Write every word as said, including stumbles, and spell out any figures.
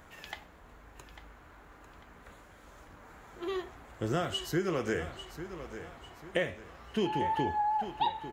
Znaš, svidjela de? E, tu, tu, tu, tu, tu, tu.